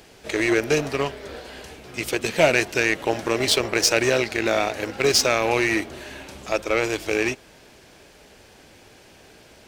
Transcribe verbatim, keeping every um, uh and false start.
que viven dentro y festejar este compromiso empresarial que la empresa hoy, a través de Federico,